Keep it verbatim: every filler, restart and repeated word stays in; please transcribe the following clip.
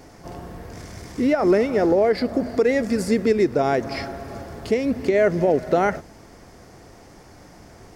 E além, é lógico, previsibilidade. Quem quer voltar